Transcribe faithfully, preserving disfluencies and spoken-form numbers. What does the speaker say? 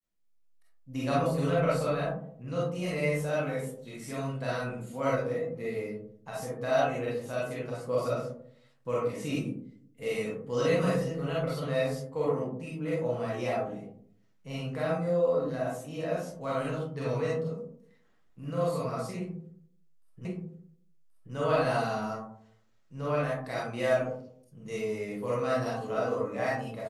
Digamos que una persona no tiene esa restricción tan fuerte de aceptar y rechazar ciertas cosas, porque sí, eh, podríamos decir que una persona es corruptible o maleable. En cambio, las I As, o al menos de momento, no son así. No van a, no van a cambiar de forma natural, orgánica.